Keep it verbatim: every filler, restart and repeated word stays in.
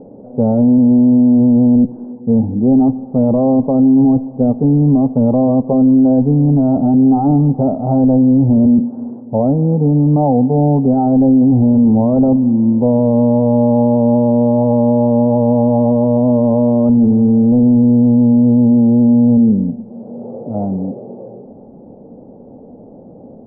نستعين اهدنا الصراط المستقيم صراط الذين أنعمت عليهم غير المغضوب عليهم ولا الضالين آمين.